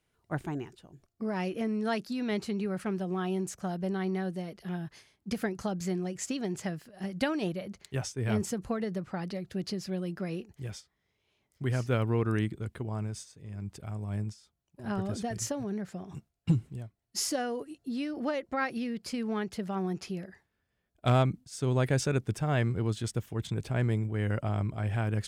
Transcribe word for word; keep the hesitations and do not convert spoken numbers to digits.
or financial. Right. And like you mentioned, you were from the Lions Club, and I know that uh, different clubs in Lake Stevens have uh, donated. Yes, they have. And supported the project, which is really great. Yes. We have the Rotary, the Kiwanis, and uh, Lions. Oh, that's so wonderful. Yeah. So you, what brought you to want to volunteer? Um, so like I said at the time, it was just a fortunate timing where um, I had extra